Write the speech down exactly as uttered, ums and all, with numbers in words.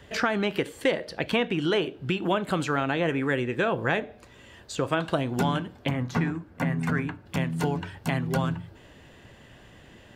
Try and make it fit. I can't be late. Beat one comes around, I gotta be ready to go, right? So if I'm playing one and two and three and four and one,